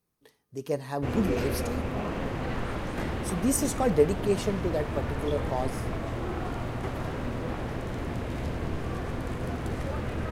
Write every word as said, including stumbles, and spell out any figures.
they can have good lifestyle. So this is called dedication to that particular cause.